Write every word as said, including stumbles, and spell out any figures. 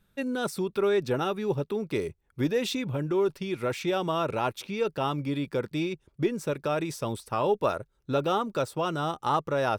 ના સૂત્રોએ જણાવ્યું હતું કે, વિદેશી ભંડોળથી રશિયામાં રાજકીય કામગીરી કરતી, બિનસરકારી સંસ્થાઓ પર, લગામ કસવાના આ પ્રયાસ